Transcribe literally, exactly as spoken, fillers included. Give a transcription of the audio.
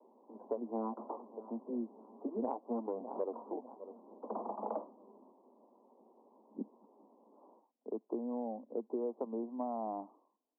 inteligente, a gente tem que se virar aqui andando para o sul. Eu tenho, eu tenho essa mesma